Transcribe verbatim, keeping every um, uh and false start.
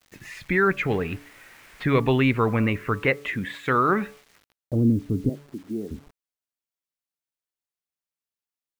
spiritually to a believer when they forget to serve and when they forget to give.